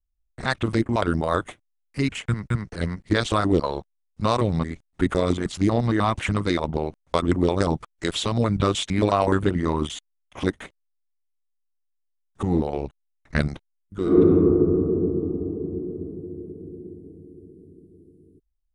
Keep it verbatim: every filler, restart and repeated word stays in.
Activate watermark. H M M M, yes I will. Not only because it's the only option available, but it will help if someone does steal our videos. Click. Cool. And good.